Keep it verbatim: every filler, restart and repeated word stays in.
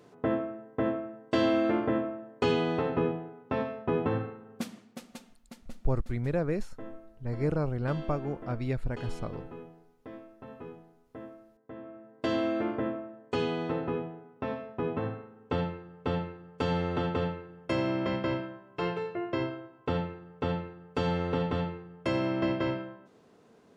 Por primera vez, la guerra relámpago había fracasado.